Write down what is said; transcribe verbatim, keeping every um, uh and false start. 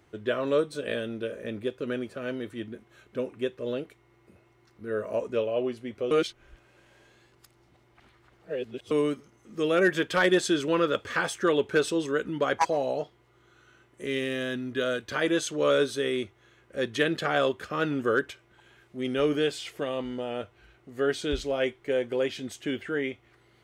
the downloads and uh, and get them anytime if you don't get the link. They're all, they'll always be posted. All right, so the letter to Titus is one of the pastoral epistles written by Paul. And uh, Titus was a, a Gentile convert. We know this from uh, verses like uh, Galatians two three.